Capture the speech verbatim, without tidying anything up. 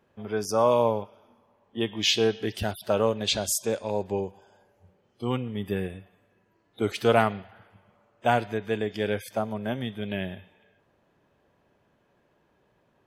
رضا یه گوشه به کفترا نشسته آب و دون میده. دکترم درد دل گرفتم و نمیدونه.